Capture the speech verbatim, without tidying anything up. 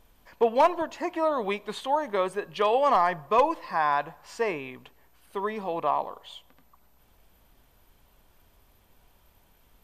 But one particular week, the story goes that Joel and I both had saved three whole dollars.